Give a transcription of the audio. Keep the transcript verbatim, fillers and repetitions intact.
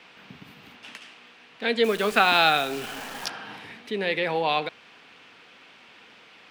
弟兄姊妹早晨，天氣幾好啊！